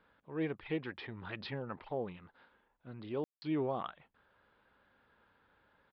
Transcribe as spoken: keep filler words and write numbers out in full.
Read a page or two, my dear Napoleon, and you'll see why.